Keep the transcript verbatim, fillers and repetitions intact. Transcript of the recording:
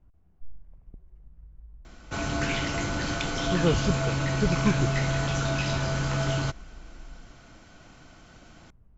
Что за ошибка? Что ты крутишь?